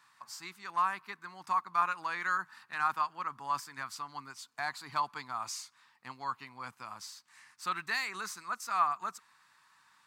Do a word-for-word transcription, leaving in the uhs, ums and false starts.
See if you like it, then we'll talk about it later. And I thought, what a blessing to have someone that's actually helping us and working with us. So today, listen, let's uh, let's